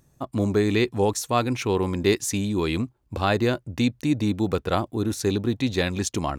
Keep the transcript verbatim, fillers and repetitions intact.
മുംബൈയിലെ വോക്സ്വാഗൺ ഷോറൂമിന്റെ സിഇഒയും ഭാര്യ ദീപ്തി ദീപു ബത്ര ഒരു സെലിബ്രിറ്റി ജേർണലിസ്റ്റുമാണ്.